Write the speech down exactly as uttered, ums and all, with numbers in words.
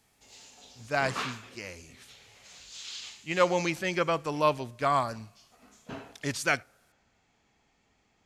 that he gave. You know, when we think about the love of God, it's that